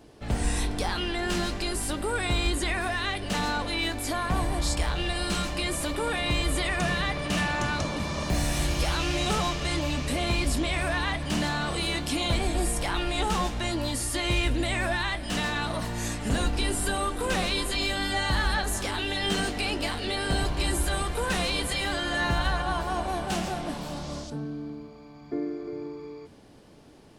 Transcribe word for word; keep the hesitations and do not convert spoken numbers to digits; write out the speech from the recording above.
Got me looking so crazy right now with your touch. Got me looking so crazy right now. Got me hoping you page me right now with your kiss. Got me hoping you save me right now. Looking so crazy, your love's got me looking, got me looking so crazy, your love.